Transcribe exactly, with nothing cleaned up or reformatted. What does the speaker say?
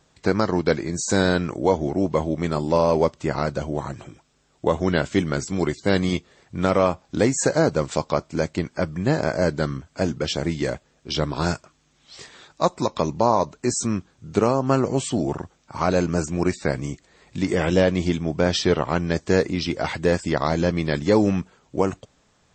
تمرد الإنسان وهروبه من الله وابتعاده عنه. وهنا في المزمور الثاني نرى ليس آدم فقط، لكن أبناء آدم البشرية جمعاء. أطلق البعض اسم دراما العصور على المزمور الثاني لإعلانه المباشر عن نتائج أحداث عالمنا اليوم